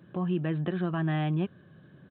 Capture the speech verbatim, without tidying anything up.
Pohybe zdržované ne...